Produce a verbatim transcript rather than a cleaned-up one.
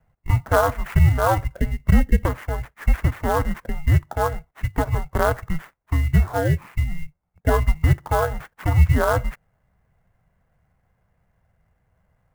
No caso similar, como preocupações sucessórias com Bitcoin se tornam práticas de halving, quando Bitcoins são enviados